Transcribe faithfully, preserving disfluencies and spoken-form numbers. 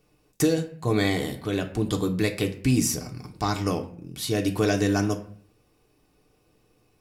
T come quelle appunto con i Black Eyed Peas, ma parlo sia di quella dell'anno